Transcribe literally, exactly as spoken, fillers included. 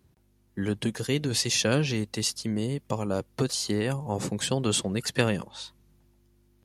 Le degré de séchage est estimé par la potière en fonction de son expérience.